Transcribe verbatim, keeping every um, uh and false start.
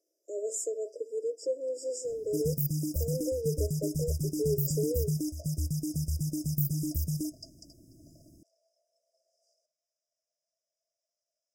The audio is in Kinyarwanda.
abasaba kugira ibyo buzuza mbere kandi bigafata igihe kinini.